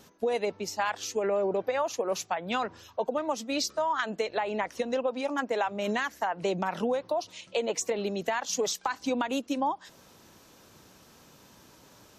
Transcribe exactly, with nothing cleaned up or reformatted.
puede pisar suelo europeo, suelo español, o como hemos visto ante la inacción del gobierno, ante la amenaza de Marruecos en extralimitar su espacio marítimo.